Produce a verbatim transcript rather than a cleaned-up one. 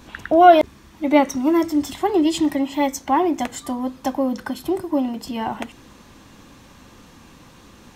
Ой, ребята, мне на этом телефоне вечно кончается память, так что вот такой вот костюм какой-нибудь я хочу.